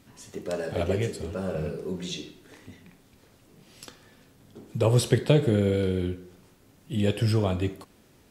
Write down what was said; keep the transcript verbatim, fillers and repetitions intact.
C'était pas la baguette, baguette c'était pas euh, obligé. Dans vos spectacles, euh, il y a toujours un décor.